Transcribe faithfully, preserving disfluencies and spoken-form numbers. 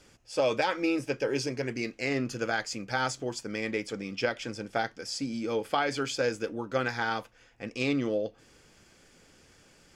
So that means that there isn't going to be an end to the vaccine passports, the mandates, or the injections. In fact, the C E O of Pfizer says that we're going to have an annual